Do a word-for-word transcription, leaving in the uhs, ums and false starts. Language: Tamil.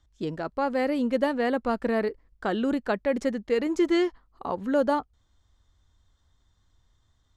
எங்க அப்பா வேற இங்க தான் வேல பாக்குறாரு. கல்லூரி கட் அடிச்சது தெரிஞ்சது அவ்ளோ தான்.